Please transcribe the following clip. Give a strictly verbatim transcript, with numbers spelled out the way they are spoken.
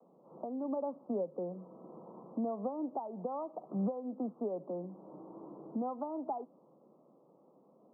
El número siete. noventa y dos veintisiete. noventa